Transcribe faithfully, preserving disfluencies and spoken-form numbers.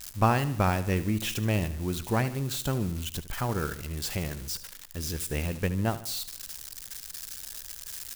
By and by they reached a man who was grinding stones to powder in his hands, as if they had been nuts.